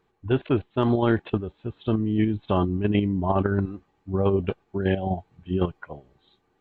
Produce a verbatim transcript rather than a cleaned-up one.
This is similar to the system used on many modern road rail vehicles.